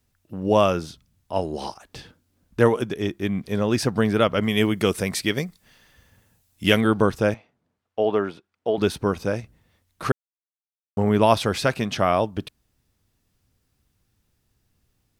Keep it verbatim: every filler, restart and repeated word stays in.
was a lot. There, and, and Elisa brings it up. I mean, it would go Thanksgiving, younger birthday, older oldest birthday. When we lost our second child,